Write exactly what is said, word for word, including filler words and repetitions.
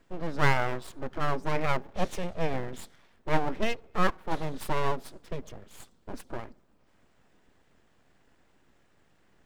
desires because they have itching ears. They will heap up for themselves teachers. Let's pray.